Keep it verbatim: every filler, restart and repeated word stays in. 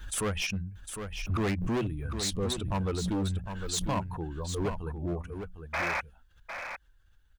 fresh and fresh, great brilliance burst upon the lagoon, sparkled on the rippling water.